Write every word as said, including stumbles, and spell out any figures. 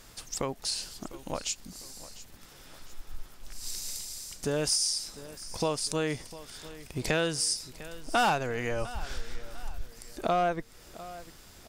folks, watch this closely because ah, there we go. Uh,